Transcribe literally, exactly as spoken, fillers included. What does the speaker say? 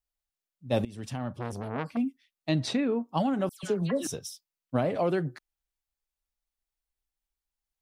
that these retirement plans have been working. And two, I want to know if they're business, right? Are there